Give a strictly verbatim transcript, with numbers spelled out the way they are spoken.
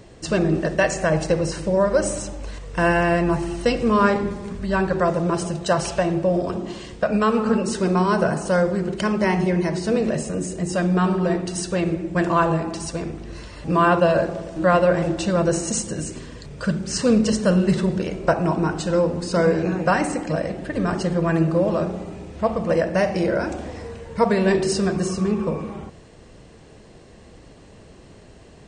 Swimming, at that stage there was four of us, and I think my younger brother must have just been born, but Mum couldn't swim either, so we would come down here and have swimming lessons, and so Mum learnt to swim when I learnt to swim. My other brother and two other sisters could swim just a little bit, but not much at all. So okay. basically, pretty much everyone in Gawler, probably at that era, probably learnt to swim at the swimming pool.